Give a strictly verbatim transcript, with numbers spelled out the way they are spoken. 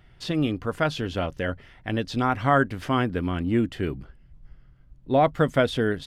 singing professors out there, and it's not hard to find them on YouTube. Law professor